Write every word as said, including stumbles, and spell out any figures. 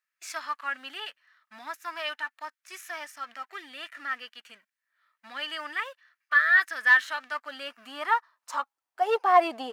सहकर्मीले मसँग एउटा पच्चिस सय शब्दको लेख मागेकी थिइन्। मैले उनलाई पाँच हजार शब्दको लेख दिएर छक्कै पारिदिएँ।